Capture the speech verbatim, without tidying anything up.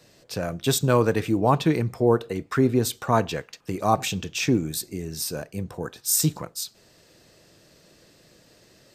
Um, just know that if you want to import a previous project, the option to choose is uh, Import Sequence.